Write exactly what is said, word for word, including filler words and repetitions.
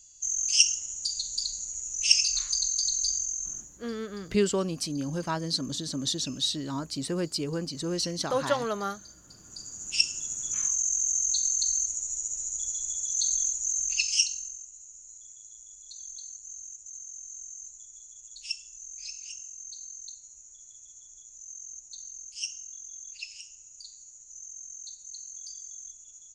嗯嗯嗯，譬如说你几年会发生什么事什么事什么事，然后几岁会结婚，几岁会生小孩，都中了吗？